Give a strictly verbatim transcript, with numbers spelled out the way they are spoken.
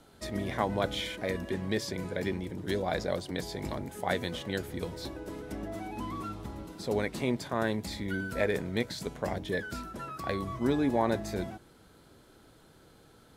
To me, how much I had been missing that I didn't even realize I was missing on five inch near fields. So when it came time to edit and mix the project, I really wanted to